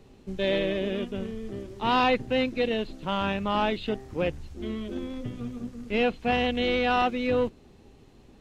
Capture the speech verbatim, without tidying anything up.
Dead, I think it is time I should quit. If any of you